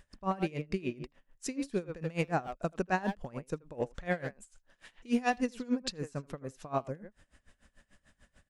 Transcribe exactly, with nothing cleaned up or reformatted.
body indeed seems to have been made up of the bad points of both parents. He had his rheumatism from his father,